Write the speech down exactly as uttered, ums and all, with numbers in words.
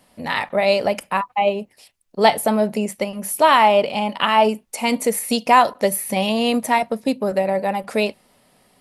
That, right? Like I let some of these things slide and I tend to seek out the same type of people that are going to create